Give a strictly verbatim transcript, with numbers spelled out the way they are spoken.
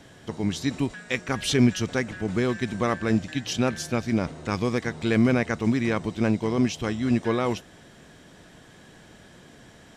Το κομιστή του έκαψε Μητσοτάκη, Πομπέο και την παραπλανητική του συνάντηση στην Αθήνα. Τα δώδεκα κλεμμένα εκατομμύρια από την ανοικοδόμηση του Αγίου Νικολάου